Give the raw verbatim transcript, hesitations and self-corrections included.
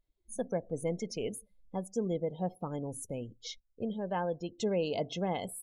House of Representatives has delivered her final speech. In her valedictory address,